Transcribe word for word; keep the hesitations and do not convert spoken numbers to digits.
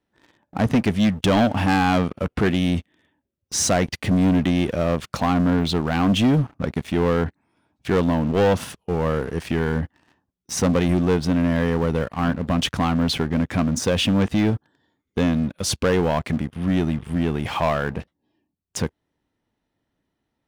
I think if you don't have a pretty psyched community of climbers around you, like if you're if you're a lone wolf, or if you're somebody who lives in an area where there aren't a bunch of climbers who are going to come in session with you, then a spray wall can be really, really hard to